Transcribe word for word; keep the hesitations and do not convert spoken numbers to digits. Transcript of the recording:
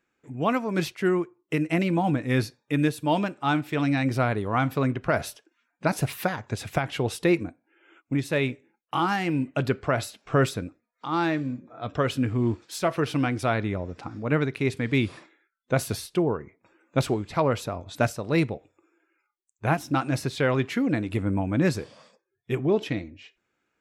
One of them is true in any moment is, in this moment, I'm feeling anxiety or I'm feeling depressed. That's a fact. That's a factual statement. When you say, I'm a depressed person, I'm a person who suffers from anxiety all the time, whatever the case may be, that's the story. That's what we tell ourselves. That's the label. That's not necessarily true in any given moment, is it? It will change.